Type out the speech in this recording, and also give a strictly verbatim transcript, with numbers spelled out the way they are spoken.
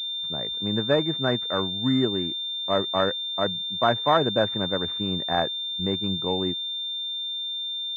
Knights. I mean, the Vegas Knights are really are are are by far the best team I've ever seen at making goalies